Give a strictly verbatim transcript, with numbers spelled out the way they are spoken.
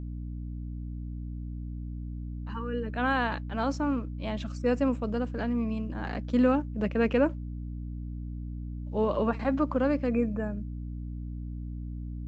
هقول لك، انا انا اصلا يعني شخصياتي المفضله في الانمي مين؟ آه، كيلوا ده كده كده. و- وبحب كورابيكا جدا.